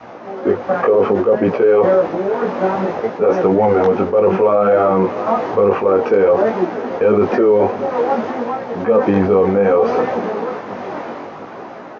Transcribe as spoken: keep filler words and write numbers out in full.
The colorful guppy tail. That's the woman with the butterfly um, butterfly tail. The other two guppies are males.